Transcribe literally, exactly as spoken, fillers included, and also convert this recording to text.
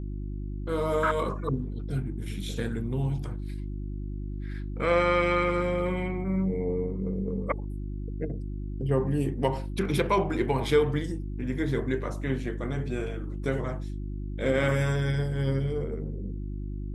Euh, attends, j'ai le nom. Attends. Euh, J'ai oublié. Bon, tu- j'ai pas oublié. Bon, j'ai oublié. Je dis que j'ai oublié parce que je connais bien l'auteur là. Euh,